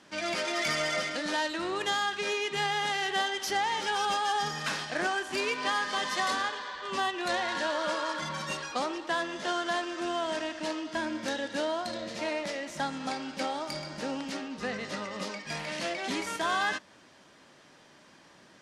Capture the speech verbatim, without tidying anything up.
La luna vide dal cielo Rosita baciar Manuelo con tanto languore, con tanto ardore che s'ammantò d'un velo. Chissà